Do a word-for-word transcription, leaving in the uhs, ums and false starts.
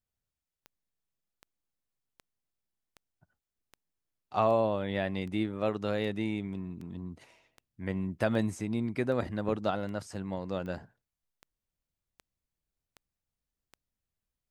اه يعني دي برضه هي دي من من من ثمان سنين كده، واحنا برضه على نفس الموضوع ده.